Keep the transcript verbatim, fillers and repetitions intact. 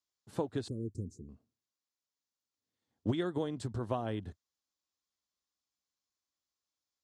focus our attention. We are going to provide